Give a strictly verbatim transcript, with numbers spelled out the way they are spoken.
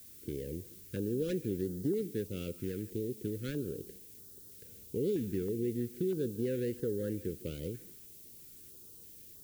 p m, and we want to reduce this R P M to two hundred. What we'll do, we will choose a gear ratio one to five,